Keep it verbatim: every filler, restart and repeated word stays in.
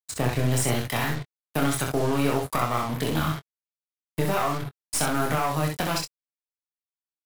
Skagrimille selkään, jonosta kuului jo uhkaavaa mutinaa. Hyvä on, sanoin rauhoittavasti.